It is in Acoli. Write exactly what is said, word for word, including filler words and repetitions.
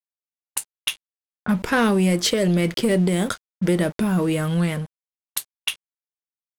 apar wiye acel med ki adek bedo apar wiye angwen